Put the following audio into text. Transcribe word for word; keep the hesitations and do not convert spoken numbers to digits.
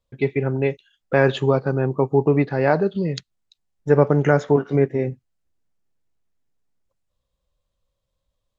के फिर हमने पैर छुआ था, मैम का फोटो भी था, याद है तुम्हें? जब अपन क्लास फोर्थ में थे।